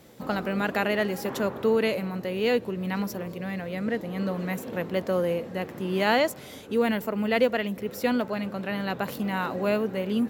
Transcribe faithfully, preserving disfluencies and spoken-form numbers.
Con la primera carrera el dieciocho de octubre en Montevideo y culminamos el veintinueve de noviembre teniendo un mes repleto de, de actividades. Y bueno, el formulario para la inscripción lo pueden encontrar en la página web del I N